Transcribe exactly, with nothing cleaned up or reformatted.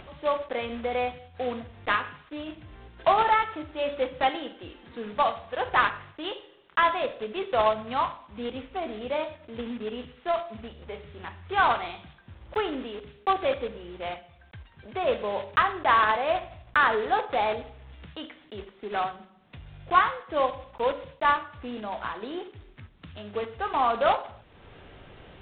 posso prendere un taxi? Ora che siete saliti sul vostro taxi, avete bisogno di riferire l'indirizzo di destinazione. Quindi potete dire: devo andare all'hotel X Y. Quanto costa fino a lì? In questo modo